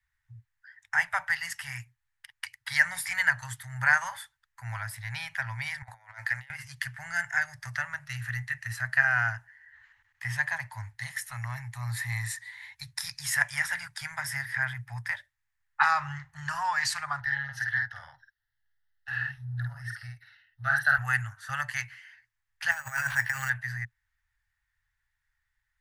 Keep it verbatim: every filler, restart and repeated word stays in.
Hay papeles que, que, que ya nos tienen acostumbrados, como La Sirenita, lo mismo, como Blancanieves, y que pongan algo totalmente diferente te saca, te saca de contexto, ¿no? Entonces, ¿y, qui- y, sa- ya salió quién va a ser Harry Potter? Am, no, eso lo mantienen en secreto. Ay, no, es que va a estar bueno, solo que, claro, van a sacar un episodio.